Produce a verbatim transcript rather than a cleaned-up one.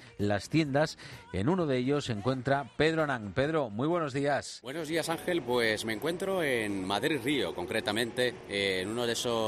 las tiendas. En uno de ellos se encuentra Pedro Nan. Pedro, muy buenos días. Buenos días, Ángel. Pues me encuentro en Madrid Río, concretamente en uno de esos